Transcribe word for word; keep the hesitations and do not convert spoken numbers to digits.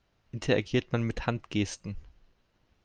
Interagiert man mit Handgesten?